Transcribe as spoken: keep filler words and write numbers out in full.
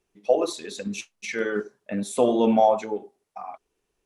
policies ensure and solar module uh,